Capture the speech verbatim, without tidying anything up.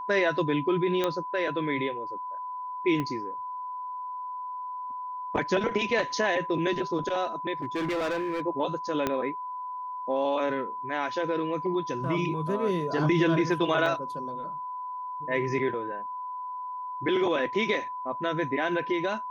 सकता है, या तो बिल्कुल भी नहीं हो सकता, या तो मीडियम हो सकता है। तीन चीजें। पर चलो ठीक है, अच्छा है तुमने जो सोचा अपने फ्यूचर के बारे में, मेरे को बहुत अच्छा लगा भाई। और मैं आशा करूंगा कि वो हाँ, जल्दी मुझे अ, भी जल्दी आपके बारे जल्दी में से सुन के तुम्हारा बहुत अच्छा लगा। हम्म। एग्जीक्यूट हो जाए। बिल्कुल भाई, ठीक है, अपना फिर ध्यान रखिएगा।